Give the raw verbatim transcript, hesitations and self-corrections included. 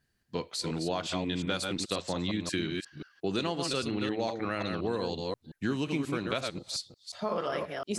books and watching investment stuff on YouTube. Well, then all of a sudden, when you're walking around in the world, you're looking for investments. Totally. You